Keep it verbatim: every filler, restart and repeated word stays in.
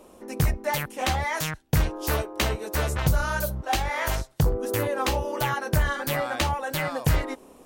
to get that cash. Detroit players just love to blast. We spend a whole lot of time in the ball and in the city.